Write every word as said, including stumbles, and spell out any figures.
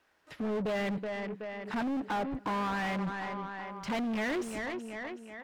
We've been coming up on ten years